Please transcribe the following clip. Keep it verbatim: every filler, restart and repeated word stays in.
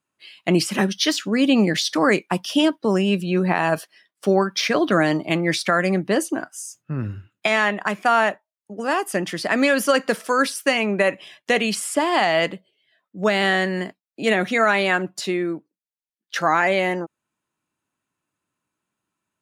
And he said, I was just reading your story. I can't believe you have four children and you're starting a business. Hmm. And I thought, well, that's interesting. I mean, it was like the first thing that that he said when, you know, here I am to try and